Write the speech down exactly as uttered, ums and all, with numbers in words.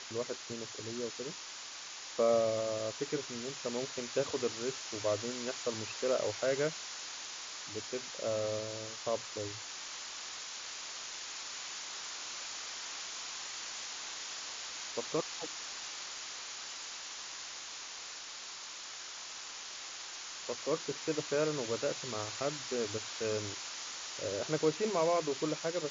الواحد فيه مسؤولية وكده. ففكرة ان انت ممكن تاخد الريسك وبعدين يحصل مشكلة او حاجة بتبقى صعب شوية. فكرت فكرت في كده فعلا وبدأت مع حد، بس آه، احنا كويسين مع بعض وكل حاجة، بس